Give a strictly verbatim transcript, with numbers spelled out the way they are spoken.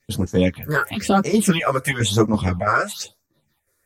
Dus moet werken. Ja, exact. Eén van die amateurs is ook nog haar baas.